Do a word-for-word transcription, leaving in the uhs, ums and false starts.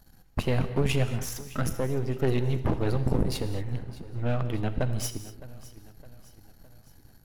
Pierre Augiéras, installé aux États-Unis pour raisons professionnelles, meurt d'une appendicite.